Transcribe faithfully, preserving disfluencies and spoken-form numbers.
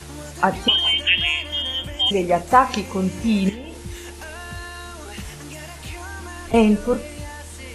degli attacchi continui è importante